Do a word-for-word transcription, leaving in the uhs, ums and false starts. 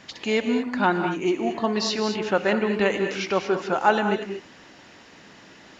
geben, kann die E U-Kommission die Verwendung der Impfstoffe für alle Mitgliedstaaten